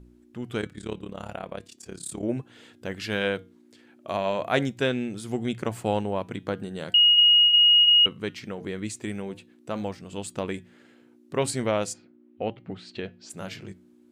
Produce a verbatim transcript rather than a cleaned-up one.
túto epizódu nahrávať cez Zoom, takže uh, ani ten zvuk mikrofónu a prípadne nejak väčšinou viem vystrihnúť, tam možno zostali. Prosím vás, odpuste, snažili